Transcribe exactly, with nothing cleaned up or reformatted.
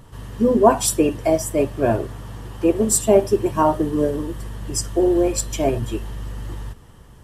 You watch them as they grow, demonstrating how the world is always changing.